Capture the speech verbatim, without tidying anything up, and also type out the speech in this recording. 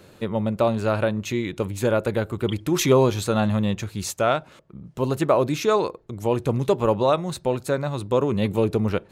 momentálne v zahraničí, to vyzerá tak, ako keby tušil, že sa na ňo niečo chystá. Podľa teba odišiel kvôli tomuto problému z policajného zboru? Nie kvôli tomu, že